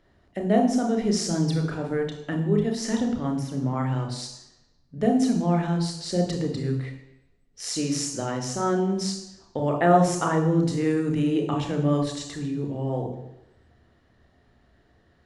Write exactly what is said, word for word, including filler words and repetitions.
And then some of his sons recovered, and would have set upon Sir Marhaus. Then Sir Marhaus said to the Duke, Cease thy sons, or else I will do the uttermost to you all.